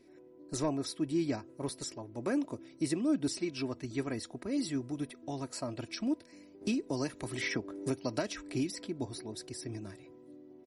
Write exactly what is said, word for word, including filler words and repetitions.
З вами в студії я, Ростислав Бабенко, і зі мною досліджувати єврейську поезію будуть Олександр Чмут і Олег Павліщук, викладач в Київській богословській семінарії.